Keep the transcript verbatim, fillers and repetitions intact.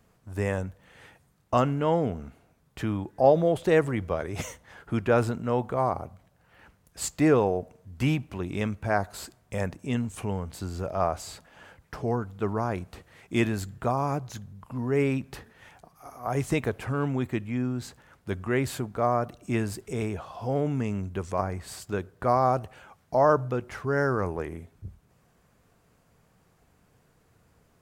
then unknown to almost everybody who doesn't know God, still deeply impacts and influences us toward the right. It is God's great, I think a term we could use, the grace of God is a homing device that God arbitrarily